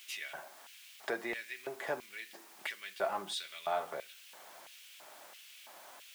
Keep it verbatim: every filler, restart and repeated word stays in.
Dydy e ddim yn cymryd cymaint o amser fel arfer.